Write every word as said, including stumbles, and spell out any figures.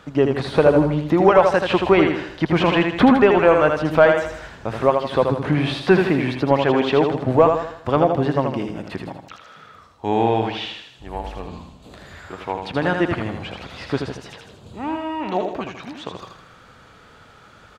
game, que ce soit la mobilité ou alors cette Shockwave qui peut changer tout le déroulé en un teamfight. Il va falloir qu'il soit un peu plus stuffé justement Xiao et Xiao pour pouvoir vraiment peser dans le game actuellement. Oh oui, il va falloir... Tu m'as l'air déprimé mon cher, qu'est-ce que se passe-t-il? mmh, Non, pas du tout, ça va.